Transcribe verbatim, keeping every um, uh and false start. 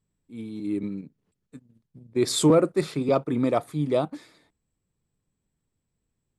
y de suerte llegué a primera fila.